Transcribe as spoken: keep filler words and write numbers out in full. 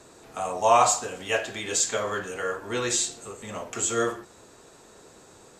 uh, lost, that have yet to be discovered, that are really, you know, preserved.